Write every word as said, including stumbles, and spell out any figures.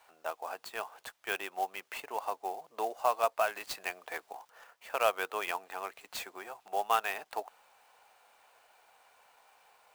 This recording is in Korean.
한다고 하지요. 특별히 몸이 피로하고 노화가 빨리 진행되고 혈압에도 영향을 끼치고요. 몸 안에 독